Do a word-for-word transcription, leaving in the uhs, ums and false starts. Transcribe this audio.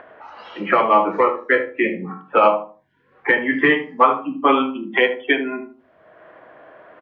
Inshallah, the first question, so can you take multiple intentions